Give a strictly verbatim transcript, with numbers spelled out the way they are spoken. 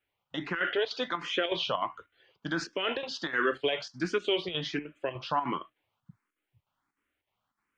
A characteristic of shell shock, the despondent stare reflects disassociation from trauma.